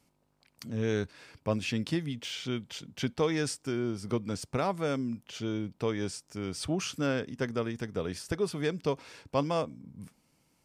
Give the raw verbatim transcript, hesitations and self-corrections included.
pan Sienkiewicz, czy, czy to jest zgodne z prawem, czy to jest słuszne i tak dalej, i tak dalej. Z tego co wiem, to pan ma